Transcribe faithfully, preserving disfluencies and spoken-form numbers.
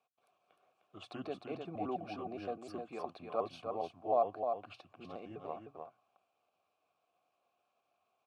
Es steht der etymologische Rezept wie aus dem deutschen Wort Borg, abgeschnittener Eber.